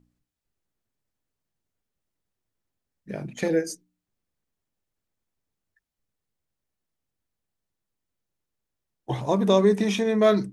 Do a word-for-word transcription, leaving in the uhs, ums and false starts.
Yani çerez. Abi davetiye işini ben